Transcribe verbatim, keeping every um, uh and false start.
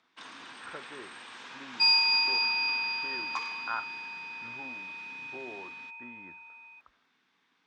chydig, lun, bwch, lliw, all, nhw, bod, bydd.